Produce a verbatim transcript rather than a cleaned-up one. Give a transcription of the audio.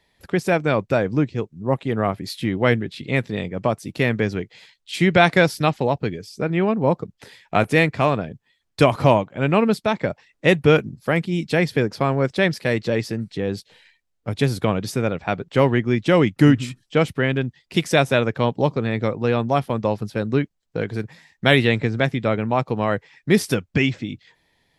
Chris Avnell, Dave, Luke Hilton, Rocky and Rafi, Stu, Wayne Ritchie, Anthony Anger, Butsy, Cam Beswick, Chewbacca, Snuffleupagus. Is that a new one? Welcome. Uh, Dan Cullinane, Doc Hogg, an anonymous backer, Ed Burton, Frankie, Jace Felix Farnworth, James K, Jason, Jez. Oh, Jez is gone. I just said that out of habit. Joel Wrigley, Joey Gooch, mm-hmm. Josh Brandon, Kicks Outs out of the comp, Lachlan Hancock, Leon, Lifeline Dolphins fan, Luke Ferguson, Matty Jenkins, Matthew Duggan, Michael Murray, Mister Beefy,